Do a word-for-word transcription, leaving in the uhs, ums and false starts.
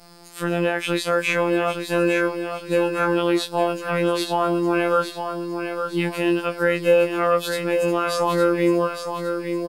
For them to actually start showing up, and they'll permanently spawn, they'll spawn whenever, spawn whenever. You can upgrade the power-ups to make them last longer, being less longer, being